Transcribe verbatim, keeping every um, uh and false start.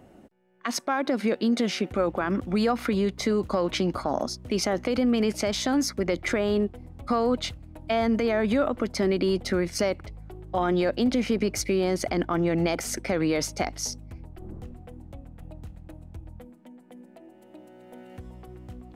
As part of your internship program, we offer you two coaching calls. These are thirty minute sessions with a trained coach, and they are your opportunity to reflect on your internship experience and on your next career steps.